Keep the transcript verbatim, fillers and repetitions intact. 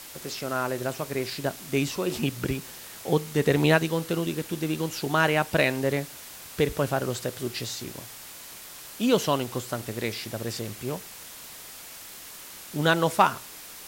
professionale, della sua crescita, dei suoi libri o determinati contenuti che tu devi consumare e apprendere per poi fare lo step successivo. Io sono in costante crescita, per esempio. Un anno fa